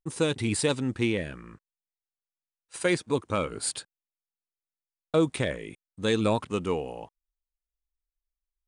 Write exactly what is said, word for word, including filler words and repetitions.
thirty-seven p m Facebook post. Okay, they locked the door.